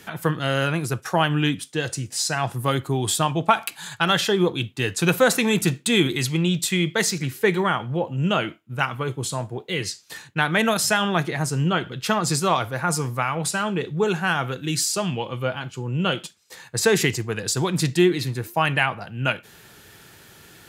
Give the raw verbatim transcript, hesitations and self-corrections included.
from, uh, I think it's the Prime Loops Dirty South vocal sample pack, and I'll show you what we did. So the first thing we need to do is we need to basically figure out what note that vocal sample is. Now, it may not sound like it has a note, but chances are if it has a vowel sound, it will have at least somewhat of an actual note associated with it. So what we need to do is we need to find out that note.